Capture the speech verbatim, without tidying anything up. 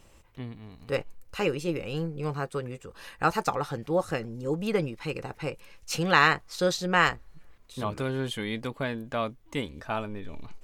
嗯嗯，对，她有一些原因用她做女主，然后她找了很多很牛逼的女配给她配，秦岚、佘诗曼，哦，都是属于都快到电影咖了那种了。